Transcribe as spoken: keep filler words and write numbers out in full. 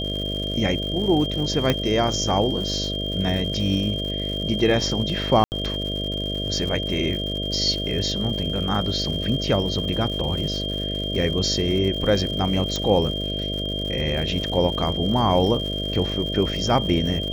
E aí, por último, você vai ter as aulas, né, de, de direção de fato. Você vai ter, se eu não estou enganado, são vinte aulas obrigatórias. E aí você, por exemplo, na minha autoescola, é, a gente colocava uma aula, que eu, que eu fiz A B, né?